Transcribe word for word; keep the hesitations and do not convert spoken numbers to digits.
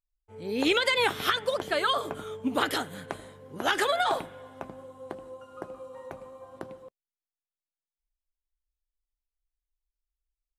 いまだに反抗期かよバカ若者。